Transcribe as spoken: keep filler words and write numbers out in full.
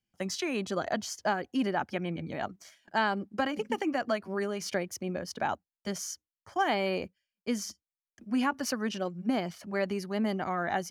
things change. Like, just uh, eat it up. Yum, yum, yum, yum, yum. Um, but I think the thing that like really strikes me most about this play is we have this original myth where these women are, as